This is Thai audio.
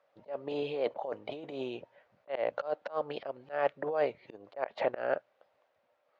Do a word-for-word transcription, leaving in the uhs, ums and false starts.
จะมีเหตุผลที่ดีแต่ก็ต้องมีอำนาจด้วยถึงจะชนะ